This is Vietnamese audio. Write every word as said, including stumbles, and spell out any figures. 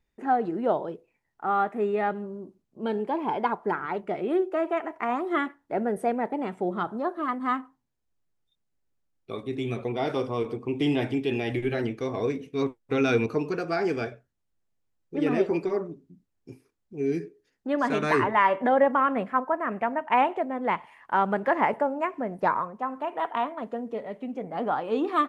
thơ dữ dội. Ờ, thì um, mình có thể đọc lại kỹ cái các đáp án ha, để mình xem là cái nào phù hợp nhất ha anh ha. Tôi chỉ tin là con gái tôi thôi, tôi không tin là chương trình này đưa ra những câu hỏi câu trả lời mà không có đáp án như vậy. Bây nhưng giờ mà nếu hiện, không có ừ. nhưng mà Sao hiện đây? tại là Doraemon này không có nằm trong đáp án, cho nên là uh, mình có thể cân nhắc mình chọn trong các đáp án mà chương trình, chương trình đã gợi ý ha.